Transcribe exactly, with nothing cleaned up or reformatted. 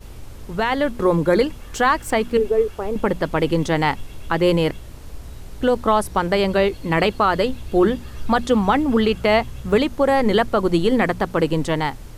வேலோட்ரோம்களில் track சைக்கிள்கள் பயன்படுத்தப்படுகின்றன. அதே நேரம் சைக்ளோகிராஸ் பந்தயங்கள் நடைபாதை, புல் மற்றும் மண் உள்ளிட்ட வெளிப்புற நிலப்பகுதியில் நடத்தப்படுகின்றன.